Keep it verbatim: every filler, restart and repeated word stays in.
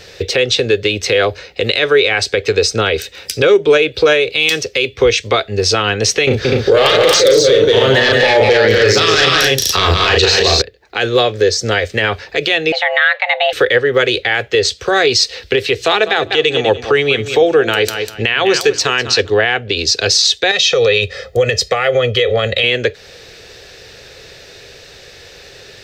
Attention to detail in every aspect of this knife. No blade play and a push button design. This thing rocks open on that ball bearing design. Um, I just love it. I love this knife. Now, again, these are not going to be for everybody at this price, but if you thought about getting a more premium folder knife, now is the time to grab these, especially when it's buy one, get one, and the